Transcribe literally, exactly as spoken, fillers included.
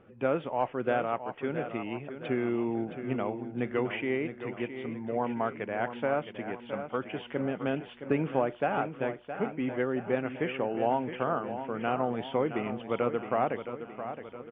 does offer that opportunity to, you know, negotiate, to get some more market access, to get some purchase commitments, things like that, that could be very beneficial long-term for not only soybeans, but other products.